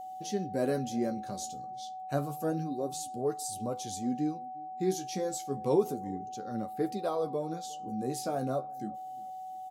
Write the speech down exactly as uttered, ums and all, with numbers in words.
Attention BetMGM customers. Have a friend who loves sports as much as you do? Here's a chance for both of you to earn a fifty dollars bonus when they sign up through